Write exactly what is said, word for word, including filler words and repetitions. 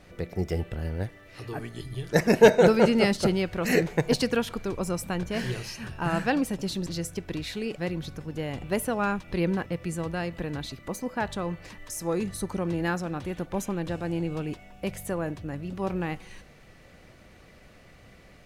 Pekný deň prajeme. A dovidenia. Dovidenia ešte nie, prosím. Ešte trošku tu zostaňte. A veľmi sa teším, že ste prišli. Verím, že to bude veselá, príjemná epizóda aj pre našich poslucháčov. Svoj súkromný názor na tieto posledné džabaniny boli excelentné, výborné.